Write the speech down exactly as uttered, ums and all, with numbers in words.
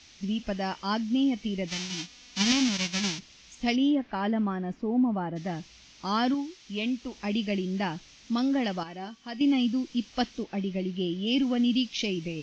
ದ್ವೀಪದ ಆಗ್ನೇಯ ತೀರದಲ್ಲಿ ಅಣೆನೊರೆಗಳು ಸ್ಥಳೀಯ ಕಾಲಮಾನ ಸೋಮವಾರದ ಆರು ಎಂಟು ಅಡಿಗಳಿಂದ ಮಂಗಳವಾರ ಹದಿನೈದು ಇಪ್ಪತ್ತು ಅಡಿಗಳಿಗೆ ಏರುವ ನಿರೀಕ್ಷೆಯಿದೆ.